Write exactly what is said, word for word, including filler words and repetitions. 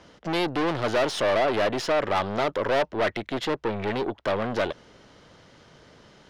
मे दोन हजार सोळा ह्या दिसा रामनाथ रोप वाटिकेचें पैंगीणी उक्तावण जालें.